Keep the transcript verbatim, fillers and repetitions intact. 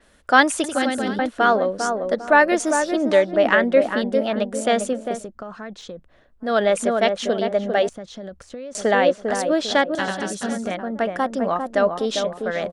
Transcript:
Consequently, it follows that progress is hindered by underfeeding and excessive physical hardship, no less effectually than by such a luxurious life as will shut out discontent by cutting off the occasion for it.